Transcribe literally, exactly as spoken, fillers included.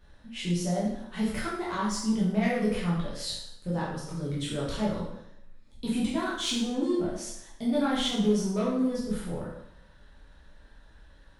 She said, "I've come to ask you to marry the Countess," for that was the lady's real title. "If you do not, she will leave us, and then I shall be as lonely as before."